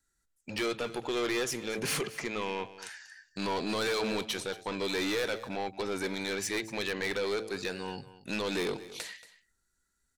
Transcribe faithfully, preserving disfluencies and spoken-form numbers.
Yo tampoco lo vería simplemente porque no, no, no leo mucho. O sea, cuando leía era como cosas de mi universidad y como ya me gradué, pues ya no, no leo.